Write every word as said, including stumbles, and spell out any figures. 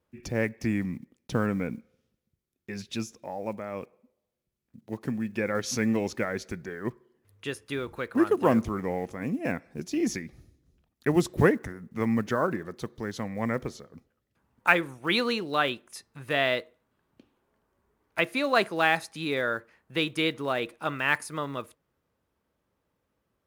tag team tournament is just all about what can we get our singles guys to do. Just do a quick we run. We could through. run through the whole thing. Yeah, it's easy. It was quick. The majority of it took place on one episode. I really liked that. I feel like last year they did like a maximum of